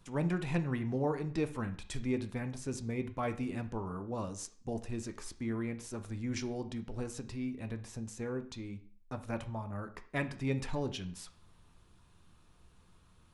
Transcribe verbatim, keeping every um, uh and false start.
rendered Henry more indifferent to the advances made by the emperor was both his experience of the usual duplicity and insincerity of that monarch and the intelligence